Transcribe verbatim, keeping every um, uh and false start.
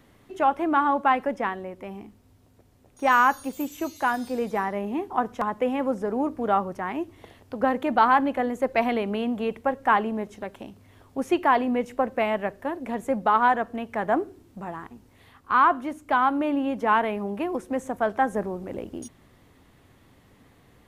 चौथे महा उपाय को जान लेते हैं। क्या आप किसी शुभ काम के लिए जा रहे हैं और चाहते हैं वो ज़रूर पूरा हो जाए, तो घर के बाहर निकलने से पहले मेन गेट पर काली मिर्च रखें। उसी काली मिर्च पर पैर रखकर घर से बाहर अपने कदम बढ़ाएं। आप जिस काम में लिए जा रहे होंगे उसमें सफलता ज़रूर मिलेगी।